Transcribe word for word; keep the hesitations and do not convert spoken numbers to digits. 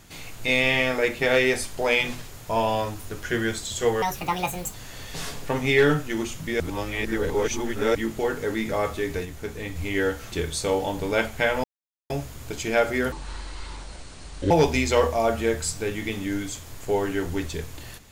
And like I explained on the previous tutorial for dummy lessons, from here you should be able to viewport every object that you put in here. So on the left panel that you have here, all of these are objects that you can use for your widget.